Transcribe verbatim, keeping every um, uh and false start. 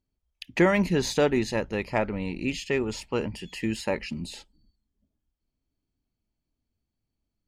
During his studies at the academy, each day was split into two sections.